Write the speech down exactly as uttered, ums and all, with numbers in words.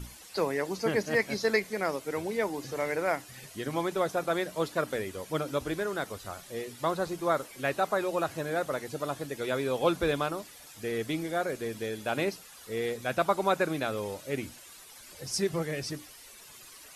Y a gusto que estoy aquí seleccionado, pero muy a gusto, la verdad. Y en un momento va a estar también Óscar Pereiro. Bueno, lo primero una cosa, eh, vamos a situar la etapa y luego la general para que sepa la gente que hoy ha habido golpe de mano de Vingegaard, de, del danés. Eh, ¿La etapa cómo ha terminado, Eri? Sí, porque si